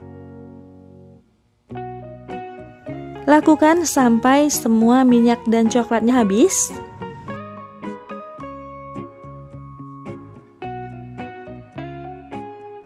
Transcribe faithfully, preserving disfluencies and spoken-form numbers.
Lakukan sampai semua minyak dan coklatnya habis.